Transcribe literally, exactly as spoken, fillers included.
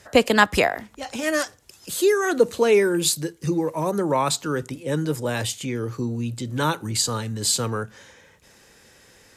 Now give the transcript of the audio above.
picking up here. Yeah, Hannah, here are the players that, who were on the roster at the end of last year who we did not re-sign this summer.